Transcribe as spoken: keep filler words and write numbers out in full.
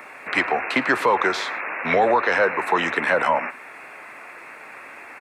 People, keep your focus. More work ahead before you can head home.